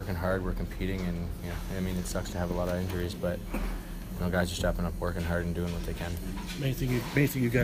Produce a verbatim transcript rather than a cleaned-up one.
Working hard, we're competing, and you know, I mean, it sucks to have a lot of injuries, but you know, guys are stepping up, working hard, and doing what they can. Main thing you, main thing you got.